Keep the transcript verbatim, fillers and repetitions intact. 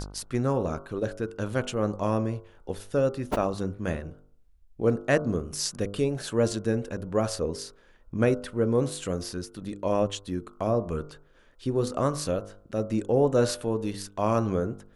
Spinola collected a veteran army of thirty thousand men. When Edmunds, the king's resident at Brussels, made remonstrances to the Archduke Albert, he was answered that the orders for this armament